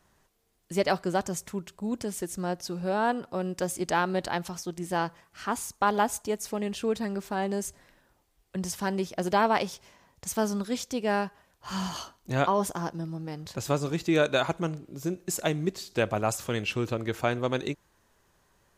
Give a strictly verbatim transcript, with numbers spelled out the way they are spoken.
sie hat auch gesagt, das tut gut, das jetzt mal zu hören und dass ihr damit einfach so dieser Hassballast jetzt von den Schultern gefallen ist. Und das fand ich, also da war ich, das war so ein richtiger oh, ja, Ausatmen-Moment. Das war so ein richtiger, da hat man, sind, ist einem mit der Ballast von den Schultern gefallen, weil man